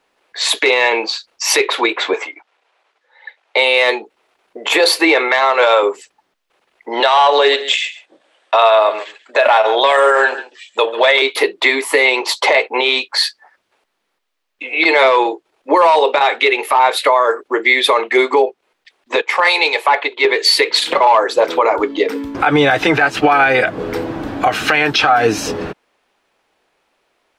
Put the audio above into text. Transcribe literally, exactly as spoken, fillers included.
spends six weeks with you. And just the amount of knowledge um, that I learned, the way to do things, techniques. You know, we're all about getting five-star reviews on Google. The training, if I could give it six stars, that's what I would give it. I mean, I think that's why a franchise